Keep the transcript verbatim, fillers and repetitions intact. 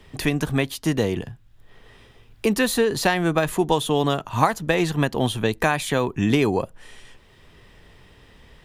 twintig met je te delen. Intussen zijn we bij Voetbalzone hard bezig met onze W K-show Leeuwen.